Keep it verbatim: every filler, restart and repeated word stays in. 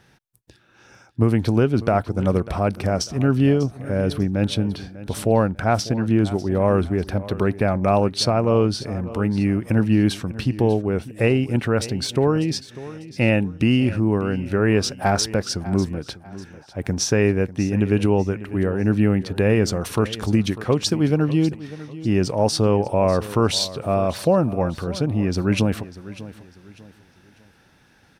Moving to Live is back with another podcast interview. As we mentioned before in past interviews, what we are is we attempt to break down knowledge silos and bring you interviews from people with A, interesting stories, and B, who are in various aspects of movement. I can say that the individual that we are interviewing today is our first collegiate coach that we've interviewed. He is also our first uh, foreign-born person. He is originally from...